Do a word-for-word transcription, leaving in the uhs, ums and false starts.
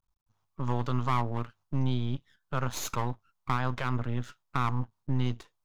fod yn fawr ni yr ysgol ail ganrif am nid